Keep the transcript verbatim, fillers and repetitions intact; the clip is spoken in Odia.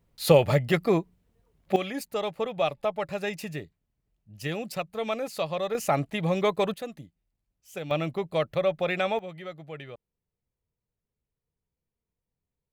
ସୌଭାଗ୍ୟକୁ, ପୋଲିସ ତରଫରୁ ବାର୍ତ୍ତା ପଠାଯାଇଛି ଯେ ଯେଉଁ ଛାତ୍ରମାନେ ସହରରେ ଶାନ୍ତି ଭଙ୍ଗ କରୁଛନ୍ତି ସେମାନଙ୍କୁ କଠୋର ପରିଣାମ ଭୋଗିବାକୁ ପଡ଼ିବ।